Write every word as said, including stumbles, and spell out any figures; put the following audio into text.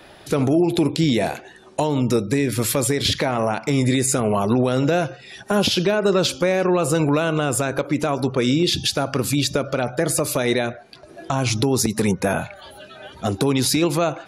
Istambul, Turquia, onde deve fazer escala em direção a Luanda, a chegada das pérolas angolanas à capital do país está prevista para terça-feira, às doze e trinta. António Silva,